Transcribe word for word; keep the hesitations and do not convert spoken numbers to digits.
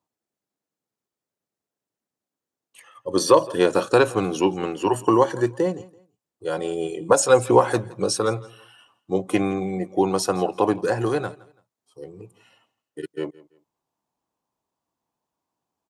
آه بالضبط، هي تختلف من ظ من ظروف كل واحد للتاني، يعني مثلًا في واحد مثلًا ممكن يكون مثلًا مرتبط بأهله هنا، فاهمني؟